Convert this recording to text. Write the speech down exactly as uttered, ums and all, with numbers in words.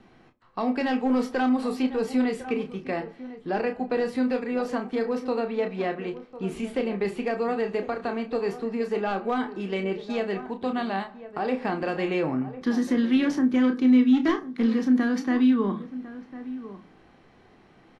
Aunque en algunos tramos su situación es crítica, la recuperación del río Santiago es todavía viable, insiste la investigadora del Departamento de Estudios del Agua y la Energía del Cutonalá, Alejandra de León. Entonces el río Santiago tiene vida, el río Santiago está vivo.